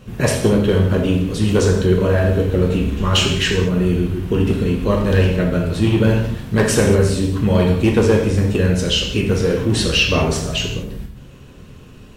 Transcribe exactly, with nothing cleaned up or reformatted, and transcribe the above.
Ezt követően pedig az ügyvezető alelnökökkel, akik második sorban lévő politikai partnereink ebben az ügyben, megszervezzük majd a kétezer-tizenkilences, kétezer-húszas választásokat.